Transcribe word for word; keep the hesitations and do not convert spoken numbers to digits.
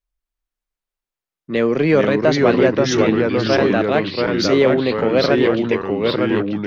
Neurri horretaz baliatu ziren israeldarrak sei eguneko gerra ekiteko.